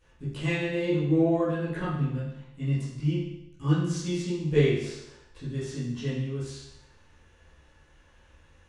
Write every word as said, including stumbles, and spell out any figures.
The cannonade roared an accompaniment in its deep, unceasing bass to this ingenuous